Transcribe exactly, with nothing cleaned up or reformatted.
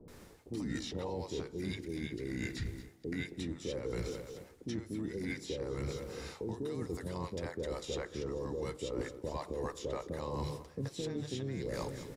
Please call us at eight eight eight, eight two seven, two three eight seven or go to the Contact Us section of our website, clockworks dot com, and send us an email.